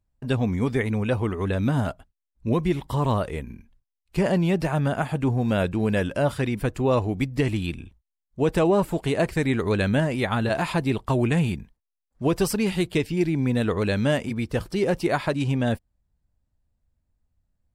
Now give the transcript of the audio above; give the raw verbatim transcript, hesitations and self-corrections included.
أحدهم يذعن له العلماء وبالقرائن، كأن يدعم أحدهما دون الآخر فتواه بالدليل، وتوافق أكثر العلماء على أحد القولين، وتصريح كثير من العلماء بتخطئة أحدهما